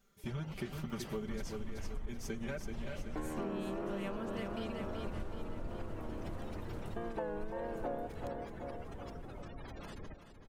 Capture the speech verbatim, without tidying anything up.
¿Qué nos podrías, podrías enseñar, enseñar? Sí, podríamos decir, decir, decir.